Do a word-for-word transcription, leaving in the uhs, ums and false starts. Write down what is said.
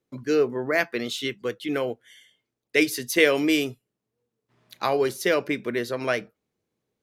good with rapping and shit, but you know, they used to tell me, I always tell people this, I'm like,